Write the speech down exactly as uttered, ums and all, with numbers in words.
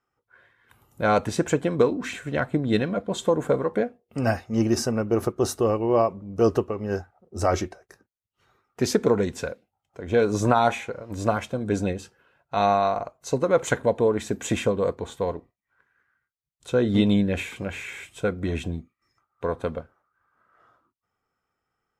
A ty jsi předtím byl už v nějakým jiném Apple Storeu v Evropě? Ne, nikdy jsem nebyl v Apple Storeu a byl to pro mě zážitek. Ty jsi prodejce, takže znáš, znáš ten biznis. A co tebe překvapilo, když jsi přišel do Apple Storeu? Co je jiný, než, než co je běžný pro tebe?